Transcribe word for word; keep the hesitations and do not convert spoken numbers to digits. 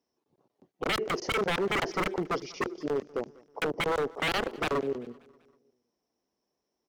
Rep el seu nom de la seva composició química: contenen clor d'alumini.